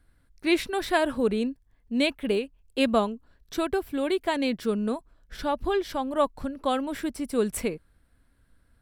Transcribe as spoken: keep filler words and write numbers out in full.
কৃষ্ণসার হরিণ, নেকড়ে এবং ছোট ফ্লোরিকানের জন্য সফল সংরক্ষণ কর্মসূচি চলছে।